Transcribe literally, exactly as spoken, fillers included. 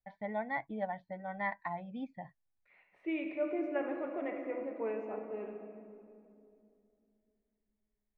Barcelona y de Barcelona a Ibiza. Sí, creo que es la mejor conexión que puedes hacer.